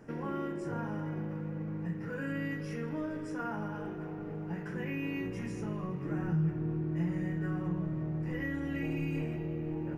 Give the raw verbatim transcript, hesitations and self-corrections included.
One time, I put you on top. I claimed you so proud and openly.